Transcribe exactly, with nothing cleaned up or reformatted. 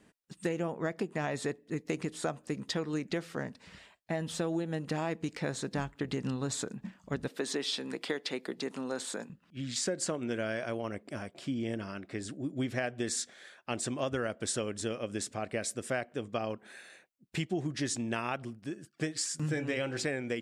they don't recognize it. They think it's something totally different. And so women die because the doctor didn't listen, or the physician, the caretaker didn't listen. You said something that I, I want to uh, key in on, because we, we've had this on some other episodes of, of this podcast, the fact about people who just nod, th- th- mm-hmm. they understand and they